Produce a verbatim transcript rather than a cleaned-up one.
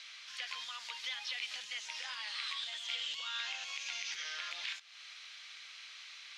달콤함보다 짜릿한 내 스타일. Let's get wild, girl.